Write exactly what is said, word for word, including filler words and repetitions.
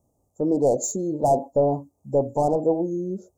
for me to achieve like the, the bun of the weave.